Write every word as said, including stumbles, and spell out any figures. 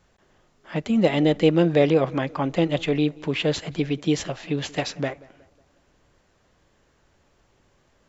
I think the entertainment value of my content actually pushes activists a few steps back